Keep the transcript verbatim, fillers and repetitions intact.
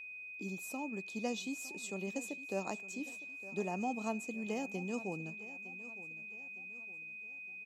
Il semble qu'il agisse sur les récepteurs actifs de la membrane cellulaire des neurones.